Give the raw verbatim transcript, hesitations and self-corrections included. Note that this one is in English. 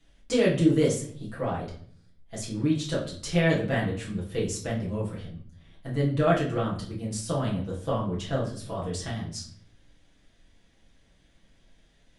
"Dare do this!" he cried, as he reached up to tear the bandage from the face bending over him, and then darted round to begin sawing at the thong which held his father's hands.